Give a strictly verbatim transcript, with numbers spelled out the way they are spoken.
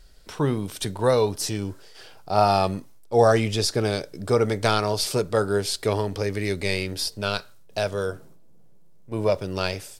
prove to grow to, um, or are you just going to go to McDonald's, flip burgers, go home, play video games, not ever move up in life?